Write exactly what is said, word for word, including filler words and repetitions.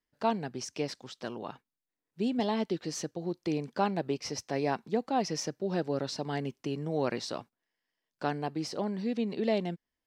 Kannabiskeskustelua. Viime lähetyksessä puhuttiin kannabiksesta ja jokaisessa puheenvuorossa mainittiin nuoriso. Kannabis on hyvin yleinen